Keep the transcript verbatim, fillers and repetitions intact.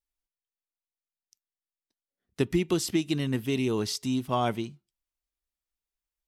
The people speaking in the video is Steve Harvey,